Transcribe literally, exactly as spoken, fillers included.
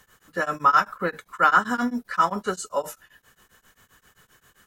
der Margaret Graham, Countess of